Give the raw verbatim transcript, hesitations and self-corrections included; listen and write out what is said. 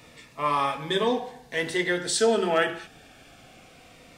uh, middle and take out the solenoid.